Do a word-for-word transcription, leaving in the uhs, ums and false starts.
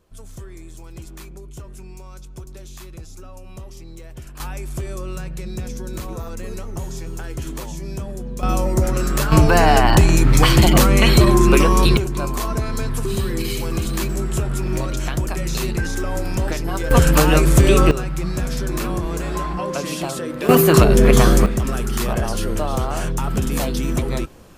freeze when these people talk too much, put that shit in slow motion. Yeah, I feel like an astronaut in the ocean. Ay, what you know about rolling down deep when your brain goes numb. Call that mental freeze when these people talk too much, put that shit in slow motion. Yeah, I feel like an astronaut in the ocean. She say that I'm like, yeah, that's true. I believe G O D